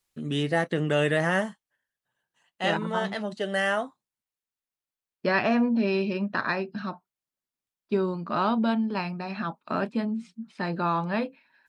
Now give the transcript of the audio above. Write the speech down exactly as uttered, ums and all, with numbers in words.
Chuẩn bị ra trường đời rồi hả? Dạ Em, ơ, vâng. em học trường nào? Dạ em thì hiện tại học trường ở bên làng đại học ở trên S Sài Gòn ấy.